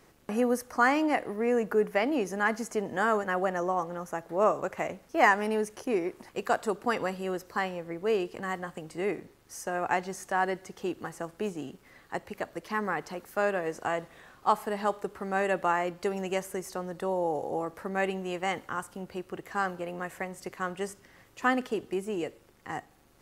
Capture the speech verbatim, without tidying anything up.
He was playing at really good venues and I just didn't know, and I went along and I was like, whoa, okay. Yeah, I mean, he was cute. It got to a point where he was playing every week and I had nothing to do. So I just started to keep myself busy. I'd pick up the camera, I'd take photos, I'd offer to help the promoter by doing the guest list on the door or promoting the event, asking people to come, getting my friends to come, just trying to keep busy at, at